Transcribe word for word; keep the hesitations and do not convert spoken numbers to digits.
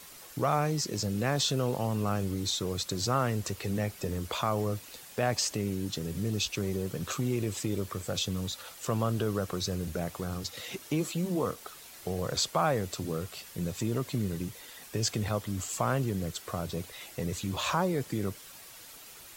Rise is a national online resource designed to connect and empower backstage and administrative and creative theater professionals from underrepresented backgrounds. If you work or aspire to work in the theater community, this can help you find your next project. And if you hire theater